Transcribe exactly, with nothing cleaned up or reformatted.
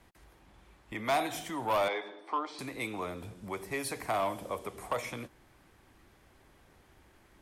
He managed to arrive first in England with his account of the Prussian